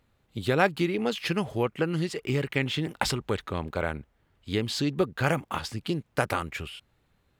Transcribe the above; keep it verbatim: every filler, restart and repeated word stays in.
یلاگیری منٛز چھنہٕ ہوٹلن ہنٛز اییر کنڈیشنگ اصل پٲٹھۍ کٲم کران، ییٚمہ سۭتۍ بہٕ گرم آسنہٕ کنۍ تتان چھس۔